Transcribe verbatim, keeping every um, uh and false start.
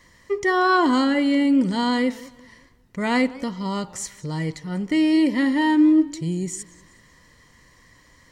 Dying life, bright the hawk's flight on the empty sea.